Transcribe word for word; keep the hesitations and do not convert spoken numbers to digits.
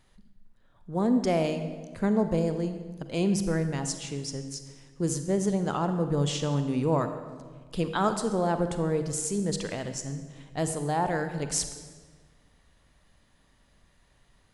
One day, Colonel Bailey of Amesbury, Massachusetts, who was visiting the automobile show in New York, came out to the laboratory to see Mister Edison, as the latter had expressed